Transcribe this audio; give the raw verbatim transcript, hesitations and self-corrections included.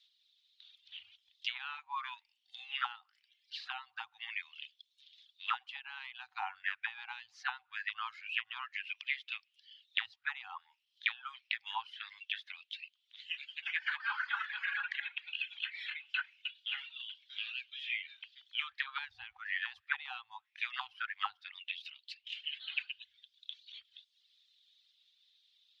Ti auguro una santa comunione. Mangerai la carne e beverai il sangue di nostro Signore Gesù Cristo e speriamo che l'ultimo osso non ti strozzi. L'ultimo verso è così, e speriamo che un osso rimasto non ti strozzi.